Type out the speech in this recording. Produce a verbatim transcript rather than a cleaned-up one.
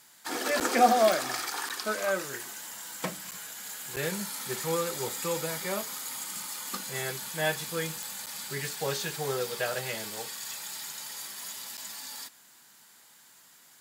It's gone forever. Then the toilet will fill back up, and magically we just flush the toilet without a handle.